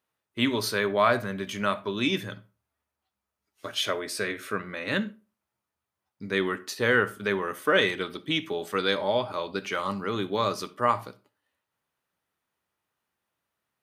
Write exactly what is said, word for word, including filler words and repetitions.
He will say, "Why then did you not believe him?" "But shall we say from man?" They were terrif- they were afraid of the people, for they all held that John really was a prophet.